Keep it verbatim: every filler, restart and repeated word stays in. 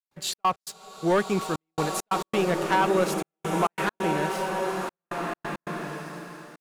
it stops working for me, when it stops being a catalyst for my happiness,